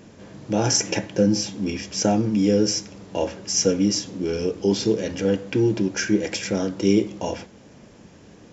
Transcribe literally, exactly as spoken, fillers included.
bus captains with some years of service will also enjoy two to three extra days of